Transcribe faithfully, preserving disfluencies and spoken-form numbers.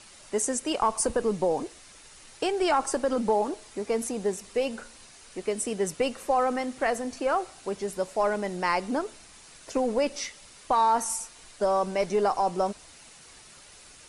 This is the occipital bone. In the occipital bone, you can see this big, you can see this big foramen present here, which is the foramen magnum, through which pass the medulla oblongata.